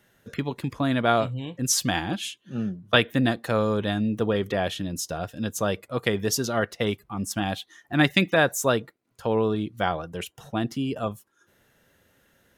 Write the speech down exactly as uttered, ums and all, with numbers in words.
people complain about mm-hmm. in Smash, mm. like the netcode and the wave dashing and stuff. And it's like, okay, this is our take on Smash. And I think that's like totally valid. There's plenty of